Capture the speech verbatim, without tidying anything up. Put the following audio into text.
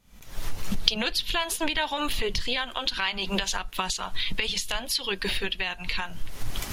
Die Nutzpflanzen wiederum filtrieren und reinigen das Abwasser, welches dann zurückgeführt werden kann.